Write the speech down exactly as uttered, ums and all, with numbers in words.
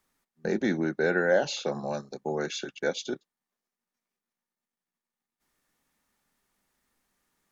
"Maybe we better ask someone," the boy suggested.